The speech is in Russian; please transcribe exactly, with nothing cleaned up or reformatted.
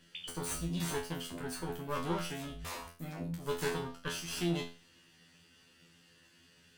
чтобы следить за тем, что происходит у молодежи, и вот это вот ощущение